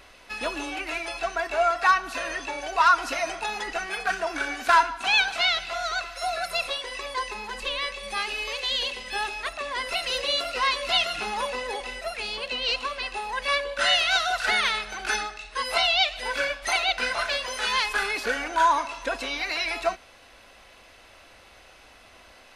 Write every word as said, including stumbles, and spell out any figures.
有一日有没得战事不往前，公正跟龙日山。前世可不细心看到多钱，再与你可安得亲密姻缘应不顾，如日里头没不然有什么心不是非知我明言。虽是我这几日中